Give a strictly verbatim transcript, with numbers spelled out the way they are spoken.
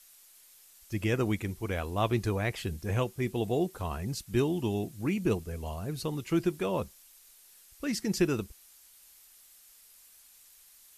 Together we can put our love into action to help people of all kinds build or rebuild their lives on the truth of God. Please consider the